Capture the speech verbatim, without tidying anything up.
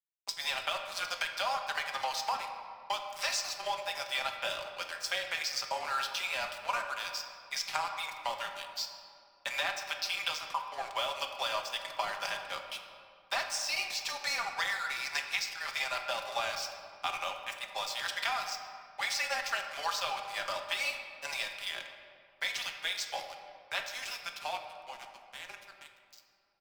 Must be the N F L because they're the big dog. They're making the most money. But this is one thing that the N F L, whether it's fan bases, owners, G Ms, whatever it is, is copying from other leagues. And that's if a team doesn't perform well in the playoffs, they can fire the head coach. That seems to be a rarity in the history of the N F L the last, I don't know, fifty plus years, because we've seen that trend more so in the M L B and the N B A. Major League Baseball, that's usually the talking point of the manager